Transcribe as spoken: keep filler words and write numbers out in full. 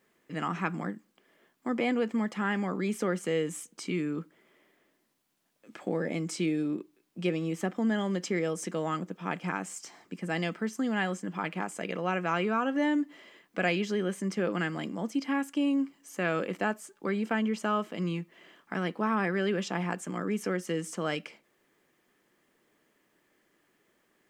then I'll have more more bandwidth, more time, more resources to pour into giving you supplemental materials to go along with the podcast. Because I know personally when I listen to podcasts, I get a lot of value out of them, but I usually listen to it when I'm like multitasking. So if that's where you find yourself and you are like, wow, I really wish I had some more resources to like